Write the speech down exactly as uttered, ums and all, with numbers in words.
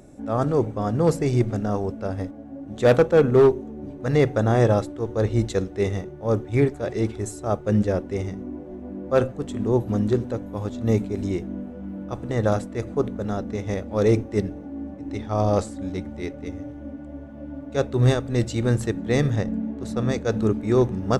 दानों बानों से ही बना होता है। ज़्यादातर लोग बने बनाए रास्तों पर ही चलते हैं और भीड़ का एक हिस्सा बन जाते हैं, पर कुछ लोग मंजिल तक पहुंचने के लिए अपने रास्ते खुद बनाते हैं और एक दिन इतिहास लिख देते हैं। क्या तुम्हें अपने जीवन से प्रेम है तो समय का दुरुपयोग मत